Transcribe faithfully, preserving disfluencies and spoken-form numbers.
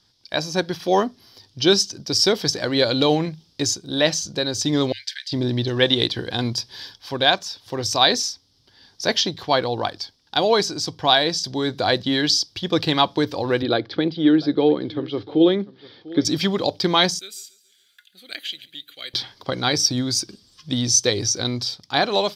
as I said before, just the surface area alone is less than a single one hundred twenty millimeter radiator. And for that, for the size, it's actually quite all right. I'm always surprised with the ideas people came up with already like twenty years ago in terms of cooling. Because if you would optimize this, this would actually be quite, quite nice to use these days. And I had a lot of